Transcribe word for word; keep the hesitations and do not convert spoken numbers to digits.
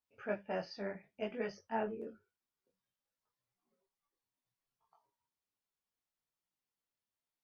Professor Idris Aliou.